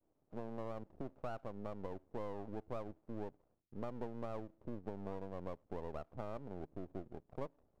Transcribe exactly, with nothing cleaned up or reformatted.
running around two Clapham Mambo, so we'll probably see it Monday night, Tuesday morning on that floor at that time, and we'll see if it will clip.